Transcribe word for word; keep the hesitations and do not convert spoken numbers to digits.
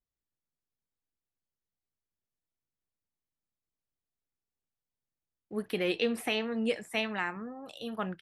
Ui cái đấy em xem em nghiện xem lắm. Em còn